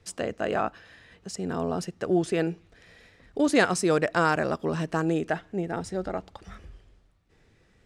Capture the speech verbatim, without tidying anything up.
ja, ja siinä ollaan sitten uusien, uusien asioiden äärellä, kun lähdetään niitä, niitä asioita ratkomaan.